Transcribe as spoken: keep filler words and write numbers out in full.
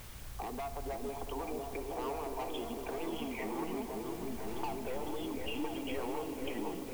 A data de abertura da inscrição é a partir de três de julho até o meio-dia do dia onze de julho.